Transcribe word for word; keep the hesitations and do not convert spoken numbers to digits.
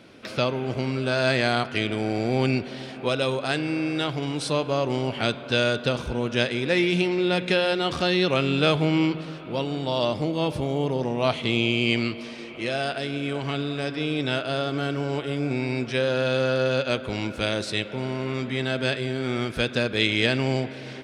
أكثرهم لا يعقلون ولو أنهم صبروا حتى تخرج إليهم لكان خيرا لهم والله غفور رحيم يا أيها الذين آمنوا إن جاءكم فاسق بنبأ فتبينوا